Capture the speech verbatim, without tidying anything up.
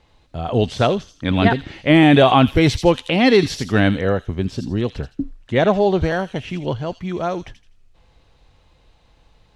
uh, Old South in London. Yep. And uh, on Facebook and Instagram, Erica Vincent Realtor. Get a hold of Erica. She will help you out.